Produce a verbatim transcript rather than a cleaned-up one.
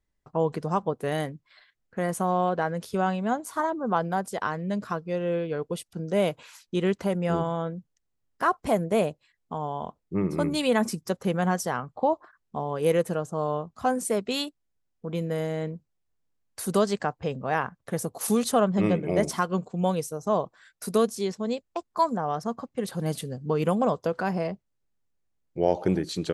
다가오기도 하거든. 그래서 나는 기왕이면 사람을 만나지 않는 가게를 열고 싶은데, 음, 이를테면 카페인데, 어, 음, 음, 손님이랑 직접 대면하지 않고, 어, 예를 들어서 컨셉이 우리는 두더지 카페인 거야. 그래서 굴처럼 음, 생겼는데 어. 작은 구멍이 있어서 두더지의 손이 빼꼼 나와서 커피를 전해주는, 뭐 이런 건 어떨까 해. 와, 근데 진짜